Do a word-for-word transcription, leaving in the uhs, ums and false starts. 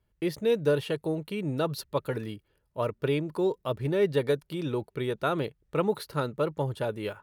इसने दर्शकों की नब्ज़ पकड़ ली और प्रेम को अभिनय जगत की लोकप्रियता में प्रमुख स्थान पर पहुँचा दिया।